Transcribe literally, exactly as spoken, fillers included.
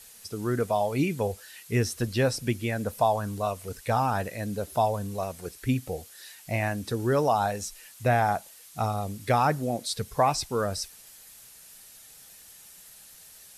The root of all evil is to just begin to fall in love with God and to fall in love with people, and to realize that um, God wants to prosper us.